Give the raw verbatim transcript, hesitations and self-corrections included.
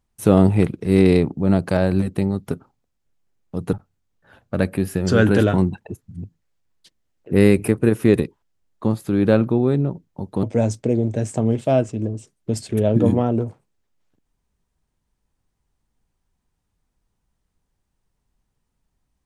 So, Ángel, eh, bueno, acá le tengo otro, otro para que usted me Suéltela. responda. Eh, ¿qué prefiere? ¿Construir algo bueno o No, con... pero las preguntas están muy fáciles. Construir algo malo.